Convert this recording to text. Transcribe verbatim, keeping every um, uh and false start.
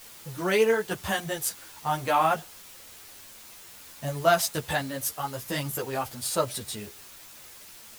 greater dependence on God and less dependence on the things that we often substitute